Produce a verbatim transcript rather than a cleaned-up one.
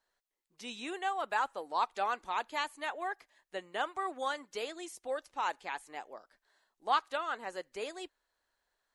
Do you know about the Locked On Podcast Network, the number one daily sports podcast network? Locked On has a daily